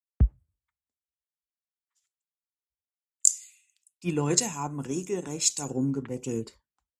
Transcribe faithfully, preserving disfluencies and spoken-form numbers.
Die Leute haben regelrecht darum gebettelt.